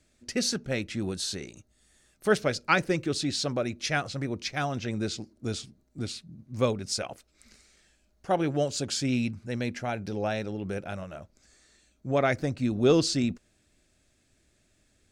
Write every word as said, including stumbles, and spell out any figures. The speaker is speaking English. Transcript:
anticipate you would see. First place, I think you'll see somebody, some people challenging this this this vote itself. Probably won't succeed. They may try to delay it a little bit. I don't know. What I think you will see